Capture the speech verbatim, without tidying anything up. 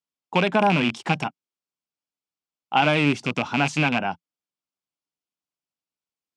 これからの生き方。あらゆる人と話しながら、